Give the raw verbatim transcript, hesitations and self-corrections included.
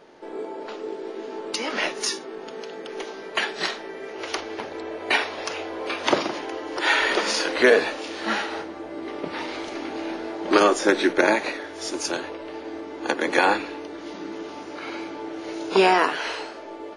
Damn it. So good. Well, it's had you back since I, I've been gone. Yeah.